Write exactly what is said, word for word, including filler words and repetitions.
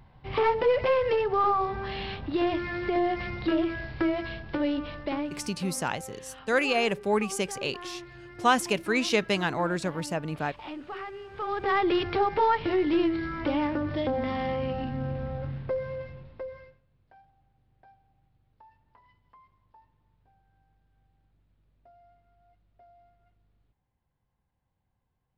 Yes, sir, yes, sir, three bags. sixty-two sizes, thirty-eight to forty-six H. Plus, get free shipping on orders over seventy-five. And one for the little boy who lives down the lane.